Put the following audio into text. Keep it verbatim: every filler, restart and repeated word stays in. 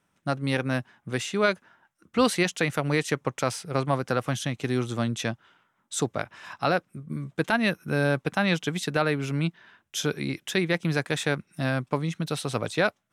nadmierny wysiłek, plus jeszcze informujecie podczas rozmowy telefonicznej, kiedy już dzwonicie, super. Ale pytanie, pytanie rzeczywiście dalej brzmi, czy, czy i w jakim zakresie powinniśmy to stosować. Ja